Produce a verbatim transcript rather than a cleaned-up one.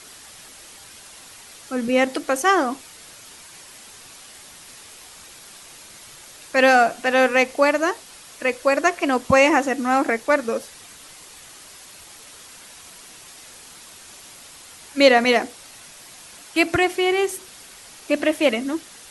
Olvidar tu pasado. Pero, pero recuerda, recuerda que no puedes hacer nuevos recuerdos. Mira, mira. ¿Qué prefieres? ¿Qué prefieres, no?